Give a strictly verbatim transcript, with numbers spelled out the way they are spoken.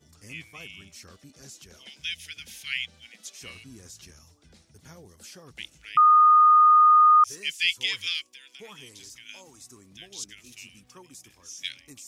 And you vibrant mean? Sharpie S-Gel. I'll live for the fight when it's Sharpie good. S-Gel. The power of Sharpie. Right, right. This if they give Jorge. Up, they're Jorge just is gonna, always doing more in the H E B produce department. Yeah.